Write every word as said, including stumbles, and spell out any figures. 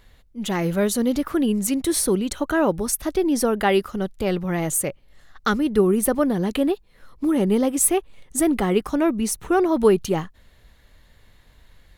ড্ৰাইভাৰজনে দেখোন ইঞ্জিনটো চলি থকাৰ অৱস্থাতে নিজৰ গাড়ীখনত তেল ভৰাই আছে। আমি দৌৰি যাব নালাগেনে? মোৰ এনে লাগিছে যেন গাড়ীখনৰ বিস্ফোৰণ হ'ব এতিয়া।